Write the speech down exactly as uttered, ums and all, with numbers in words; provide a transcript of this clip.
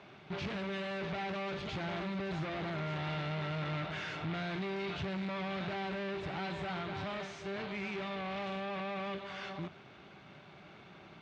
که برات کم بذارم، منی که مادرت ازم خواسته بیام.